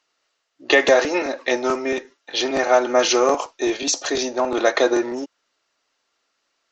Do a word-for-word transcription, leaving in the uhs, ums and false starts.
Gagarine est nommé général-major et vice-président de l'Académie.